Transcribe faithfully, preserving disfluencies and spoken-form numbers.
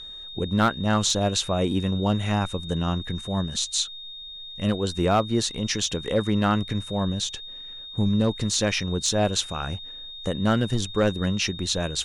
would not now satisfy even one half of the nonconformists, and it was the obvious interest of every nonconformist, whom no concession would satisfy, that none of his brethren should be satisfied.